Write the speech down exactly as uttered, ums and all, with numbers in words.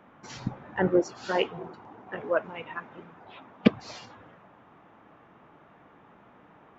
and was frightened at what might happen.